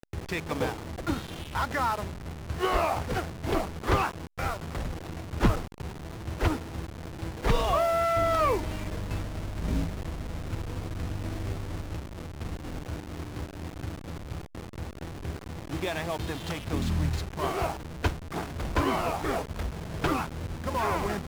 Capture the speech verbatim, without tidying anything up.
Take him out. I got him. We gotta help them take those freaks apart. Come on, Win.